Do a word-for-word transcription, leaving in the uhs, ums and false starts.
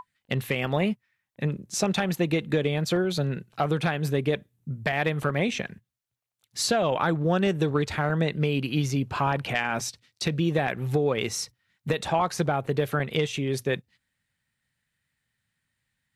and family. And sometimes they get good answers and other times they get bad information. So I wanted the Retirement Made Easy podcast to be that voice that talks about the different issues that